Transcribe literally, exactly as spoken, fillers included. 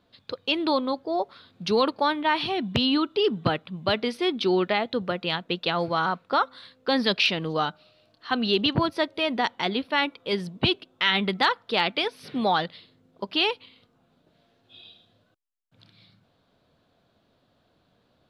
तो इन दोनों को जोड़ कौन रहा है, B U T, but but इसे जोड़ रहा है, तो बट यहाँ पे क्या हुआ आपका कंजक्शन हुआ। हम ये भी बोल सकते हैं the elephant is big and the cat is small. Okay,